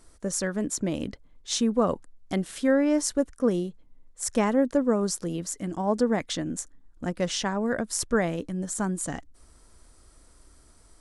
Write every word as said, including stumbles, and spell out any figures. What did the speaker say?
the servant's maid. She woke, and furious with glee, scattered the rose leaves in all directions, like a shower of spray in the sunset.